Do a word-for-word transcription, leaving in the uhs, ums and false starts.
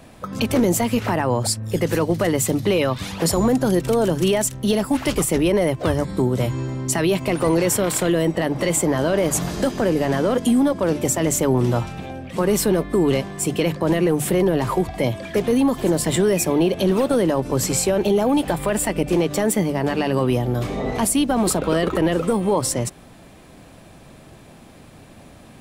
Este mensaje es para vos, que te preocupa el desempleo, los aumentos de todos los días y el ajuste que se viene después de octubre. ¿Sabías que al Congreso solo entran tres senadores? Dos por el ganador y uno por el que sale segundo. Por eso en octubre, si querés ponerle un freno al ajuste, te pedimos que nos ayudes a unir el voto de la oposición en la única fuerza que tiene chances de ganarle al gobierno. Así vamos a poder tener dos voces.